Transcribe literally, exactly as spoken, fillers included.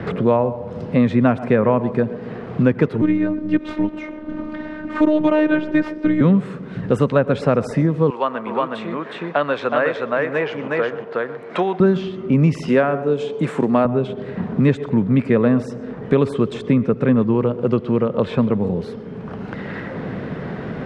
Portugal em ginástica aeróbica na categoria de absolutos. Foram laboreiras desse triunfo as atletas Sara Silva, Luana Minucci, Ana Janeiro, Inês Botelho, todas iniciadas e formadas neste clube miquelense pela sua distinta treinadora, a doutora Alexandra Barroso.